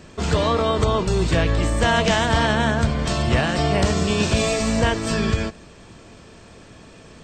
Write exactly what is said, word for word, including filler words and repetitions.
心の無邪気さがやけに